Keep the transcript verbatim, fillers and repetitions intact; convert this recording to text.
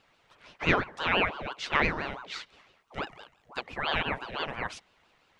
The entire challenge, the, the creator of the universe,